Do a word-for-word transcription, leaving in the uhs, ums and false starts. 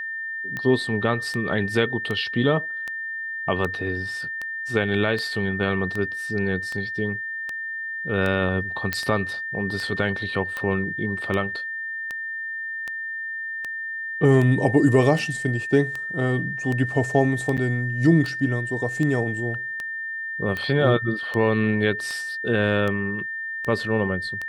Großen und Ganzen ein sehr guter Spieler, aber das, seine Leistungen in Real Madrid sind jetzt nicht Ding, äh, konstant und das wird eigentlich auch von ihm verlangt. Ähm, aber überraschend finde ich Ding. Äh, so die Performance von den jungen Spielern, so Rafinha und so. Rafinha Also, von jetzt ähm, Barcelona meinst du?